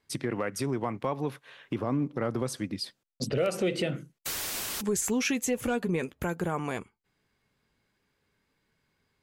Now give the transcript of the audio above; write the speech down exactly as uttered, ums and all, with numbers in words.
Первый отдел Иван Павлов. Иван, рада вас видеть. Здравствуйте. Вы слушаете фрагмент программы.